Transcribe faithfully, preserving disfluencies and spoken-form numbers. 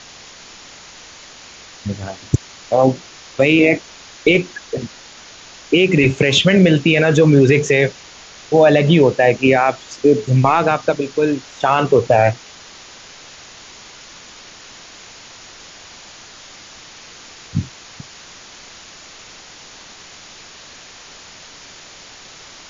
और वही एक एक एक रिफ्रेशमेंट मिलती है ना जो म्यूजिक से, वो अलग ही होता है कि आप दिमाग आपका बिल्कुल शांत होता है।